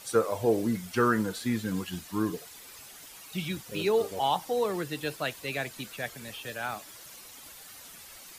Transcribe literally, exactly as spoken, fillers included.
a whole week during the season, which is brutal. Did you feel awful, or was it just like they got to keep checking this shit out?